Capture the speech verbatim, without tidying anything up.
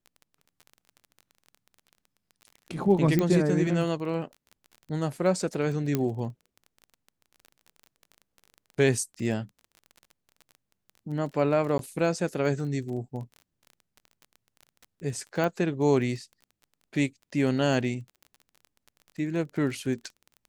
¿Qué juego ¿En qué consiste en adivinar una, prueba- una frase a través de un dibujo? Bestia. Una palabra o frase a través de un dibujo. Scattergories, Pictionary, Trivial Pursuit.